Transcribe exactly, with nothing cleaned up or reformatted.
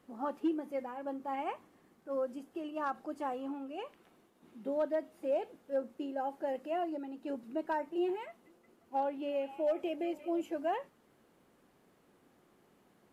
बहुत ही मज़ेदार बनता है। तो जिसके लिए आपको चाहिए होंगे दो अदद सेब पील ऑफ करके, और ये मैंने क्यूब्स में काट लिए हैं, और ये फोर टेबल स्पून शुगर,